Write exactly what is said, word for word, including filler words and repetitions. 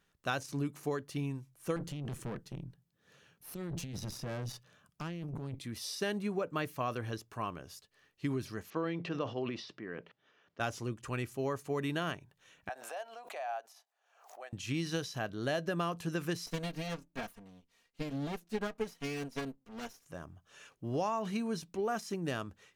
That's Luke fourteen, thirteen to fourteen. Third, Jesus says, I am going to send you what my Father has promised. He was referring to the Holy Spirit. That's Luke twenty-four, forty-nine. And then Luke adds, when Jesus had led them out to the vicinity of Bethany, he lifted up his hands and blessed them. While he was blessing them,